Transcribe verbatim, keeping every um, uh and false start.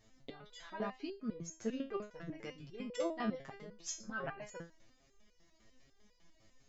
ጉዳዮች ኃላፊ ሚኒስትር ዶክተር ነገሪ ሌንጮ ለአሜሪካ ድምጽ ማብራሪያ ሰጡ።